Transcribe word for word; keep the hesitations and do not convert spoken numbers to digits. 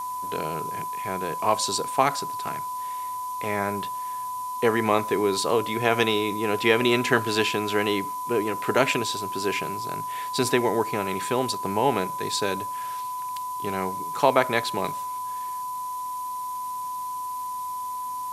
uh, had uh, offices at Fox at the time, and every month it was, oh, do you have any, you know, do you have any intern positions or any, you know, production assistant positions? And since they weren't working on any films at the moment, they said, you know, call back next month.